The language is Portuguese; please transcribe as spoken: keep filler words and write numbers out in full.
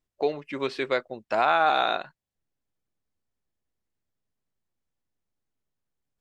como que você vai contar?